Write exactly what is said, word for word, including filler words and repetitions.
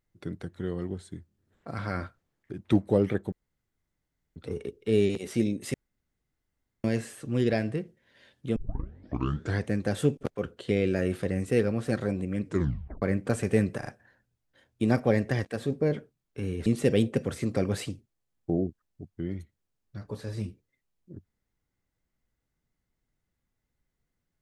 setenta creo, algo así. Ajá. Eh, ¿Tú cuál recomiendas? Eh, eh, si, si no es muy grande, yo me setenta Super, porque la diferencia, digamos, en rendimiento cuarenta setenta y una cuarenta Z Super, eh, quince veinte por ciento, algo así. Oh, ok. Una cosa así.